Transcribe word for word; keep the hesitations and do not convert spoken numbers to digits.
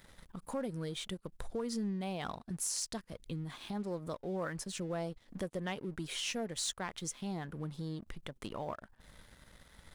Accordingly, she took a poisoned nail and stuck it in the handle of the oar in such a way that the knight would be sure to scratch his hand when he picked up the oar.